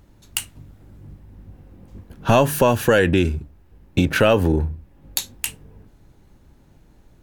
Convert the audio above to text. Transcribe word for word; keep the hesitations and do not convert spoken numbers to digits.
How far Friday e travel?